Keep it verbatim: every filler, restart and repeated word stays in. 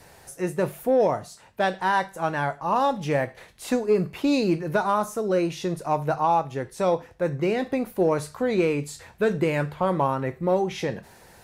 is the force that acts on our object to impede the oscillations of the object. So the damping force creates the damped harmonic motion.